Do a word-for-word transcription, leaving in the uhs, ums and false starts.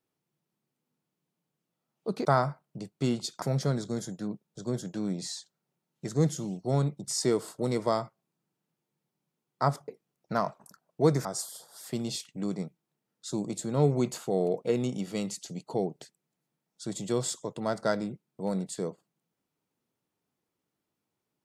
Okay, the page function is going to do is going to do is it's going to run itself whenever after now what if it has finished loading, so it will not wait for any event to be called, so it will just automatically run itself.